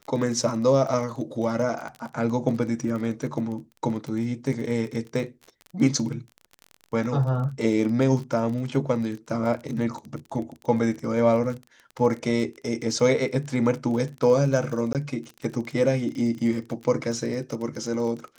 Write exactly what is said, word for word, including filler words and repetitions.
comenzando a, a jugar a, a algo competitivamente, como, como tú dijiste, eh, este Mixwell. Bueno, Ajá. él me gustaba mucho cuando yo estaba en el comp- co- competitivo de Valorant, porque eh, eso es, es streamer, tú ves todas las rondas que, que tú quieras y, y, y ves po- por qué hace esto, por qué hace lo otro.